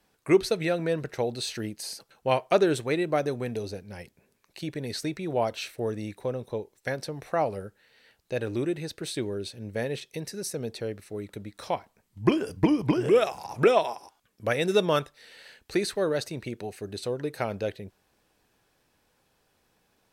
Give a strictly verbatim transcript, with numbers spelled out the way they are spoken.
Groups of young men patrolled the streets, while others waited by their windows at night, keeping a sleepy watch for the quote-unquote phantom prowler that eluded his pursuers and vanished into the cemetery before he could be caught. Blah, blah, blah, blah, blah. By end of the month, police were arresting people for disorderly conduct and